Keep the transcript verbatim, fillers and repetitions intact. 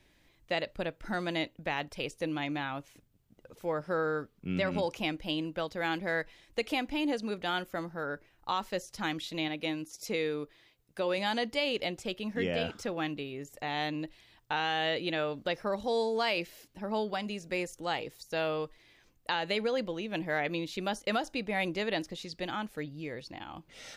that it put a permanent bad taste in my mouth for her. Mm-hmm. Their whole campaign built around her. The campaign has moved on from her office time shenanigans to going on a date and taking her yeah. date to Wendy's, and uh, you know, like her whole life, her whole Wendy's-based life. So uh, they really believe in her. I mean, she must it must be bearing dividends because she's been on for years now.